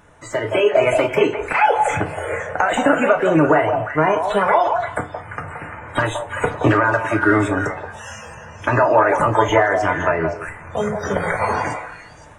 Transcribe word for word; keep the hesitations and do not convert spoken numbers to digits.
Set a date ASAP. Great! Uh, she talked to you about being in a wedding, right? Can't wait. I just need to round up a few groomsmen. And don't worry, Uncle Jared's not invited. Thank you.